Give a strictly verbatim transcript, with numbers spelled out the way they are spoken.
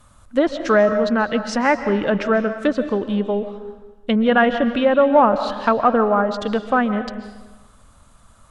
This dread was not exactly a dread of physical evil, and yet I should be at a loss how otherwise to define it.